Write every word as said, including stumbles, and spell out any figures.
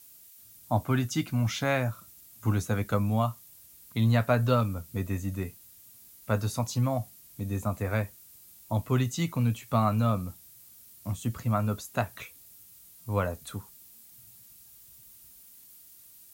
En politique, mon cher, vous le savez comme moi, il n'y a pas d'hommes, mais des idées. Pas de sentiments, mais des intérêts. En politique, on ne tue pas un homme, on supprime un obstacle. Voilà tout.